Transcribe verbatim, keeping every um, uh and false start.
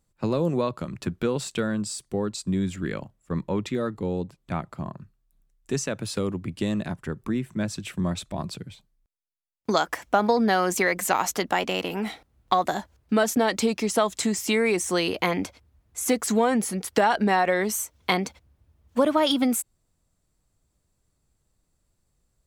Hello and welcome to Bill Stern's Sports Newsreel from O T R gold dot com. This episode will begin after a brief message from our sponsors. Look, Bumble knows you're exhausted by dating. All the must not take yourself too seriously and six one since that matters. And what do I even...